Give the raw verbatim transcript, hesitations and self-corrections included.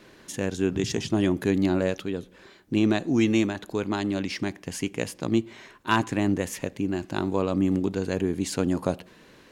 szerződés, és nagyon könnyen lehet, hogy az német, új német kormánnyal is megteszik ezt, ami átrendezheti netán valami mód az erőviszonyokat.